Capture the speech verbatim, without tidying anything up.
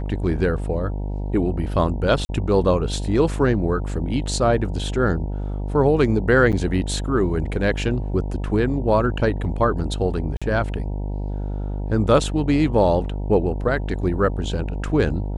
Practically, therefore, it will be found best to build out a steel framework from each side of the stern for holding the bearings of each screw in connection with the twin watertight compartments holding the shafting. And thus will be evolved what will practically represent a twin